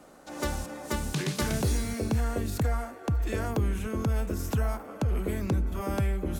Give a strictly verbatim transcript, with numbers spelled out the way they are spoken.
Прекрати меня искать, я выжил этот страх, и на твоих устах